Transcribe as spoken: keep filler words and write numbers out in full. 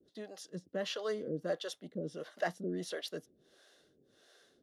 students especially, or is that just because of that's the research that's